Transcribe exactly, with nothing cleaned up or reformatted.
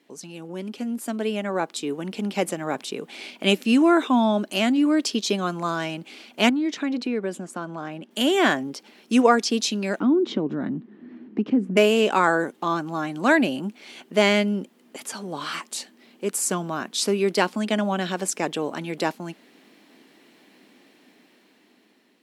You know, when can somebody interrupt you? When can kids interrupt you? And if you are home and you are teaching online and you're trying to do your business online and you are teaching your own children because they are online learning, then it's a lot. It's so much. So you're definitely going to want to have a schedule, and you're definitely